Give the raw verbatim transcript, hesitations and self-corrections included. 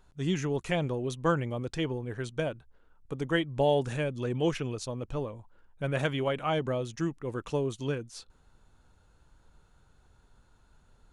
The usual candle was burning on the table near his bed, but the great bald head lay motionless on the pillow, and the heavy white eyebrows drooped over closed lids.